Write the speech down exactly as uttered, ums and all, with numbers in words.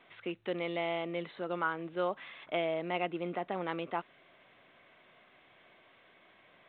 scritto nel, nel suo romanzo, eh, ma era diventata una metafora